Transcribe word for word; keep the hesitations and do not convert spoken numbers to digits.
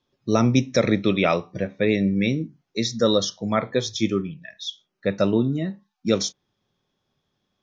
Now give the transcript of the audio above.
L'àmbit territorial preferentment és de les comarques gironines, Catalunya i els Països Catalans.